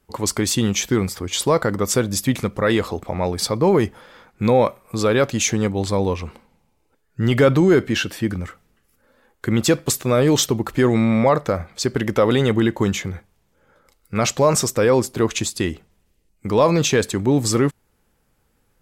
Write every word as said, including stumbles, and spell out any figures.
к воскресенью четырнадцатого числа, когда царь действительно проехал по Малой Садовой, но заряд еще не был заложен. Негодуя, пишет Фигнер, комитет постановил, чтобы к первому марта все приготовления были кончены. Наш план состоял из трех частей. Главной частью был взрыв